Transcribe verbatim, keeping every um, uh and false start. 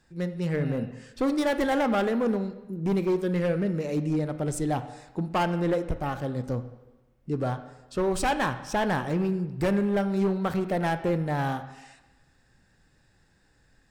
ni Herman. So, hindi natin alam. Alam mo, nung binigay ito ni Herman, may idea na pala sila kung paano nila itatackle nito. Diba? So, sana, sana. I mean, ganun lang yung makita natin na